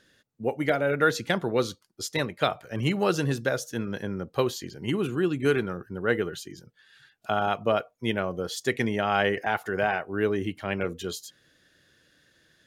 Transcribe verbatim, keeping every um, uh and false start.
what we got out of Darcy Kemper was the Stanley Cup, and he wasn't his best in the, in the postseason. He was really good in the in the regular season, uh, but you know, the stick in the eye after that, really, he kind of just